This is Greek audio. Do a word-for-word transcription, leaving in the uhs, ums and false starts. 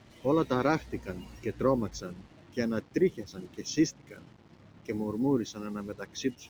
Όλα ταράχτηκαν και τρόμαξαν και ανατρίχιασαν και σύστηκαν και μουρμούρισαν αναμεταξύ τους